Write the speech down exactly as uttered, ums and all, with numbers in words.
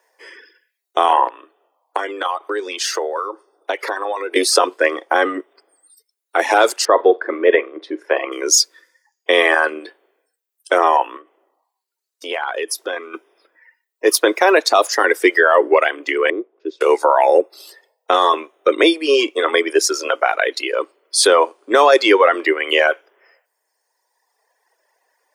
Um, I'm not really sure. I kind of want to do something. I'm, I have trouble committing to things, and, um, yeah, it's been, it's been kind of tough trying to figure out what I'm doing, just overall. Um, but maybe, you know, maybe this isn't a bad idea. So, no idea what I'm doing yet.